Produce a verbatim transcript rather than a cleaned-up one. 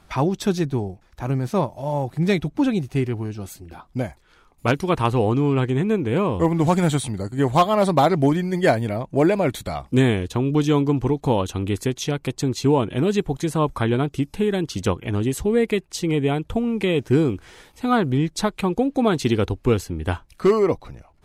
바우처 제도 다루면서 어, 굉장히 독보적인 디테일을 보여주었습니다. 네. 말투가 다소 어눌하긴 했는데요. 여러분도 확인하셨습니다. 그게 화가 나서 말을 못 잇는 게 아니라 원래 말투다. 네. 정부지원금 브로커, 전기세 취약계층 지원, 에너지 복지사업 관련한 디테일한 지적, 에너지 소외계층에 대한 통계 등 생활 밀착형 꼼꼼한 질의가 돋보였습니다. 그렇군요.